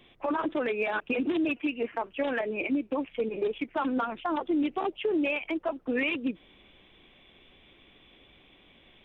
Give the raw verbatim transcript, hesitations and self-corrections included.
Konan chole ya kendi meti ge sabjon la ni ani do se ni le shipam nang shang ha ni to chu ne en kap gwe gi